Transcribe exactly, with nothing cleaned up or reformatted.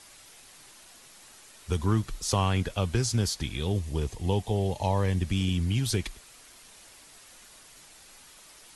The group signed a business deal with local R and B music